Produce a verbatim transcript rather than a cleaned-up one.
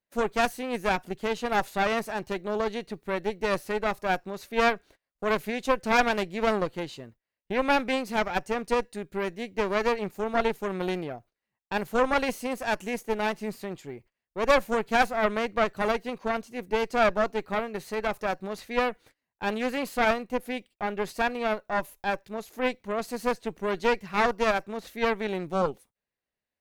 forecasting is the application of science and technology to predict the state of the atmosphere for a future time and a given location. Human beings have attempted to predict the weather informally for millennia, and formally since at least the nineteenth century. Weather forecasts are made by collecting quantitative data about the current state of the atmosphere and using scientific understanding of, of atmospheric processes to project how the atmosphere will evolve.